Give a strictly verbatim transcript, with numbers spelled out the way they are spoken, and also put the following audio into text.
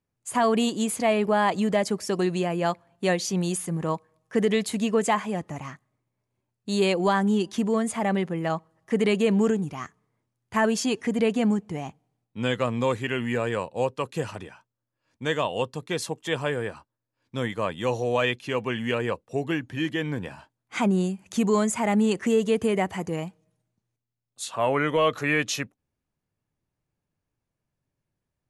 사울이 이스라엘과 유다 족속을 위하여 열심히 있으므로 그들을 죽이고자 하였더라. 이에 왕이 기브온 사람을 불러 그들에게 물으니라. 다윗이 그들에게 묻되 내가 너희를 위하여 어떻게 하랴? 내가 어떻게 속죄하여야 너희가 여호와의 기업을 위하여 복을 빌겠느냐? 하니 기브온 사람이 그에게 대답하되 사울과 그의 집